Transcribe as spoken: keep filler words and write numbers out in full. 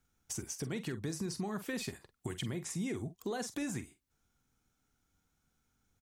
to make your business more efficient, which makes you less busy.